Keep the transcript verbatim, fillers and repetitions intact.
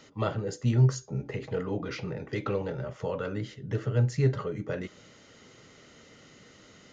machen es die jüngsten technologischen Entwicklungen erforderlich, differenziertere Überlegungen